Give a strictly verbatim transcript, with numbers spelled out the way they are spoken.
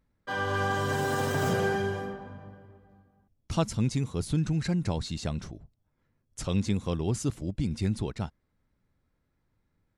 他曾经和孙中山朝夕相处，曾经和罗斯福并肩作战。